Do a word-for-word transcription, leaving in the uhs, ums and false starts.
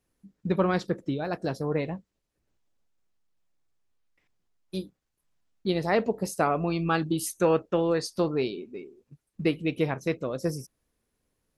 de forma despectiva a la clase obrera. Y, y en esa época estaba muy mal visto todo esto de, de, de, de quejarse de todo ese sistema.